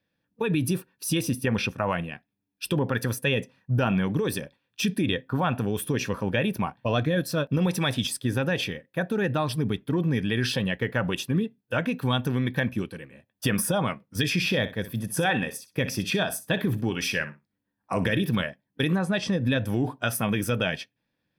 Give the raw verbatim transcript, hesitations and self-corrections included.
победив все системы шифрования. Чтобы противостоять данной угрозе, четыре квантово-устойчивых алгоритма полагаются на математические задачи, которые должны быть трудны для решения как обычными, так и квантовыми компьютерами, тем самым защищая конфиденциальность как сейчас, так и в будущем. Алгоритмы предназначены для двух основных задач.